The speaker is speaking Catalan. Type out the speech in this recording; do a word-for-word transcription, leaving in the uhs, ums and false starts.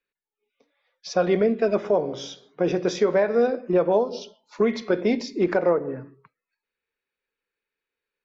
S'alimenta de fongs, vegetació verda, llavors, fruits petits i carronya.